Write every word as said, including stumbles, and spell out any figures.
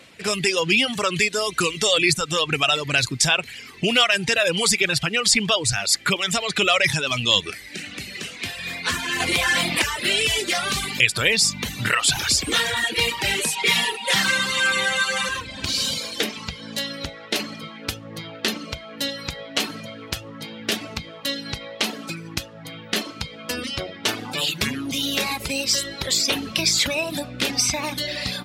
Contigo bien prontito, con todo listo, todo preparado para escuchar una hora entera de música en español sin pausas. Comenzamos con La Oreja de Van Gogh. Esto es Rosas. En un día de estos en que suelo pensar,